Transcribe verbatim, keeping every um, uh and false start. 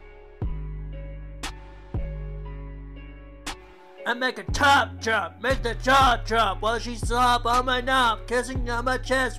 I make a chop chop, make the jaw drop while she slop on my knob, kissing on my chest